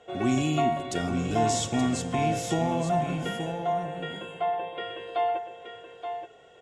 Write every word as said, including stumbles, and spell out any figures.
We've done this once before.